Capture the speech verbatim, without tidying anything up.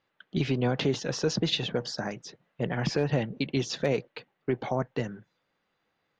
If you notice a suspicious website and are certain it is fake, report them.